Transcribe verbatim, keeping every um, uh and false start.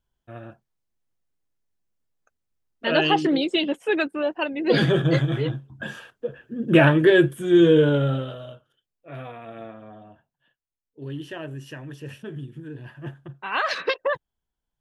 嗯，难道他是呃，明星是四个字？他的名字是两个字，呃，我一下子想不起来名字了。啊？